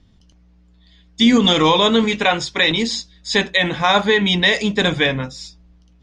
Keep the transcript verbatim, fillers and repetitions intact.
Tiun rolon mi transprenis, sed enhave mi ne intervenas.